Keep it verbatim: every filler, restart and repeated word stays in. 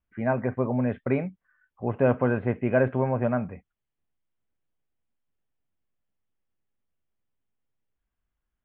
final, que fue como un sprint, justo después del safety car, estuvo emocionante.